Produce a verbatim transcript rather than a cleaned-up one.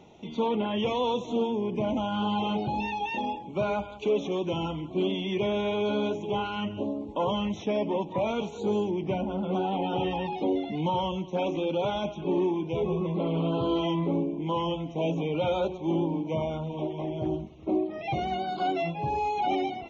تو نیاسودم وقت که شدم پیر از غم آن شب و فرسودم منتظرت بودم منتظرت بودم